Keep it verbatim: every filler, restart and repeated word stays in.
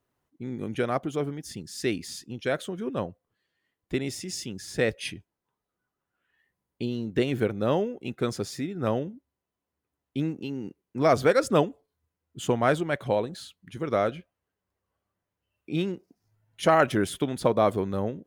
Em Indianápolis, obviamente, sim. seis. Em Jacksonville, não. Tennessee, sim. sete. Em Denver, não. Em Kansas City, não. Em, em Las Vegas, não. Eu sou mais o Mac Hollins, de verdade. Em Chargers, todo mundo saudável, não.